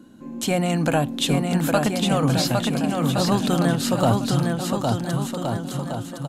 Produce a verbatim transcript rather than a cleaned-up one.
Tiene in braccio, in braccio, in braccio, in braccio,